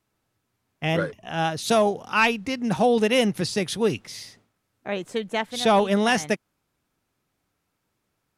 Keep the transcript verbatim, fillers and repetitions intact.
And right. uh, so I didn't hold it in for six weeks. All right, so definitely. So unless the